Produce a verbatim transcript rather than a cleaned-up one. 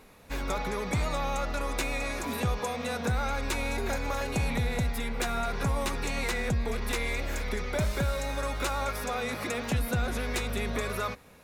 Как любила других, все помнят они, как манили тебя другие пути. Ты пепел в руках своих крепче зажми, теперь запомни.